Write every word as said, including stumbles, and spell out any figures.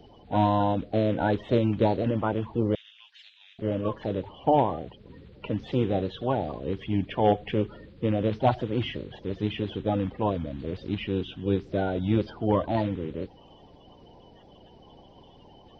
Um, and I think that anybody who reads it and looks at it hard can see that as well. If you talk to, you know, there's lots of issues. There's issues with unemployment. There's issues with uh, youth who are angry. There's